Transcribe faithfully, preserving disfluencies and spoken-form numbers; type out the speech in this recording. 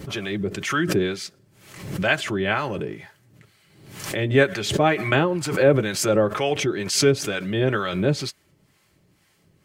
But the truth is, that's reality. And yet, despite mountains of evidence that our culture insists that men are unnecessary,